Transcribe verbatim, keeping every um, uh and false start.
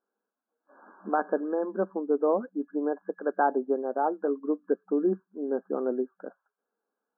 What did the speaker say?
Va ser membre fundador i primer secretari general del Grup d'Estudis Nacionalistes.